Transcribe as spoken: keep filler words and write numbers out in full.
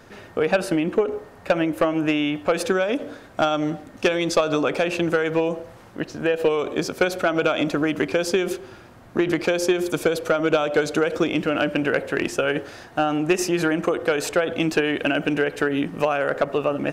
We have some input coming from the post array, um, going inside the location variable, which therefore is the first parameter into read recursive. Read recursive, the first parameter goes directly into an open directory. So um, this user input goes straight into an open directory via a couple of other methods.